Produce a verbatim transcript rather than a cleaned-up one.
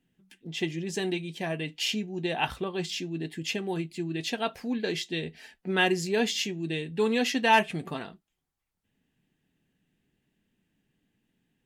چجوری زندگی کرده، کی بوده، اخلاقش چی بوده، تو چه محیطی بوده، چقدر پول داشته، مریضیاش چی بوده، دنیاشو درک میکنم.